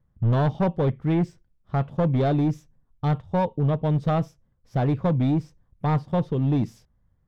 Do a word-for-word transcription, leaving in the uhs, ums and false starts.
নশ পঁয়ত্ৰিছ, সাতশ বিয়াল্লিছ, আঠশ ঊনপঞ্চাছ, চাৰিশ বিছ, পাঁচশ চল্লিছ।